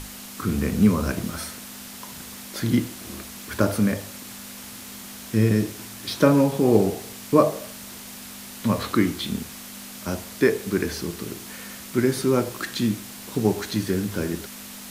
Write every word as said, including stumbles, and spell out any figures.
訓練にもなります。次ふたつめ、えー、下の方は、まあ、服位置にあってブレスを取る。ブレスは口ほぼ口全体で